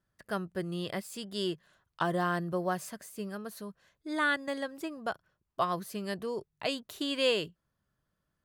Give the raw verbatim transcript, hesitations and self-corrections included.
Company ꯑꯁꯤꯒꯤ ꯑꯔꯥꯟꯕ ꯋꯥꯁꯛꯁꯤꯡ ꯑꯃꯁꯨꯡ ꯂꯥꯟꯅ ꯂꯝꯖꯤꯡꯕ ꯄꯥꯎꯁꯤꯡ ꯑꯗꯨ ꯑꯩ ꯈꯤꯔꯦ꯫